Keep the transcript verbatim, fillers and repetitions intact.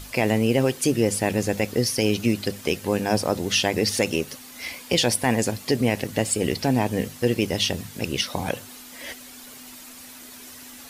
ellenére, hogy civil szervezetek össze is gyűjtötték volna az adósság összegét. És aztán ez a több nyelvet beszélő tanárnő rövidesen meg is hal.